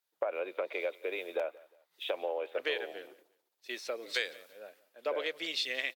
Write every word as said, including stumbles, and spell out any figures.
Pare l'ha detto anche Gasperini, da, diciamo, è stato... È vero, è vero. Sì, è stato un signore, dai. E dopo Beh. che vinci, eh?